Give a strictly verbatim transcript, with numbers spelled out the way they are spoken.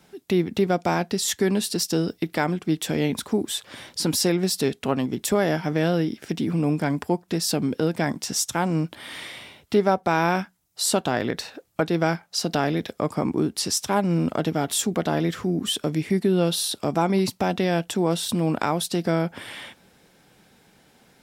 Det, det var bare det skønneste sted, et gammelt viktoriansk hus, som selveste dronning Victoria har været i, fordi hun nogle gange brugte det som adgang til stranden. Det var bare så dejligt, og det var så dejligt at komme ud til stranden, og det var et super dejligt hus, og vi hyggede os, og var mest bare der, tog også nogle afstikkere.